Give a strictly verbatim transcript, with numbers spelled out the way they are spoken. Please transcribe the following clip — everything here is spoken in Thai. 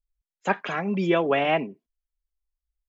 สักครั้งเดียวแวน